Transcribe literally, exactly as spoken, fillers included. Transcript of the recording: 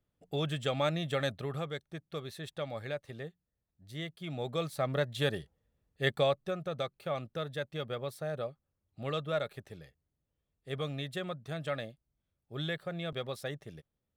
ଉଜ୍ ଜମାନୀ ଜଣେ ଦୃଢ଼ ବ୍ୟକ୍ତିତ୍ୱ ବିଶିଷ୍ଟ ମହିଳା ଥିଲେ ଯିଏକି ମୋଗଲ ସାମ୍ରାଜ୍ୟରେ ଏକ ଅତ୍ୟନ୍ତ ଦକ୍ଷ ଅନ୍ତର୍ଜାତୀୟ ବ୍ୟବସାୟର ମୂଳଦୁଆ ରଖିଥିଲେ ଏବଂ ନିଜେ ମଧ୍ୟ ଜଣେ ଉଲ୍ଲେଖନୀୟ ବ୍ୟବସାୟୀ ଥିଲେ ।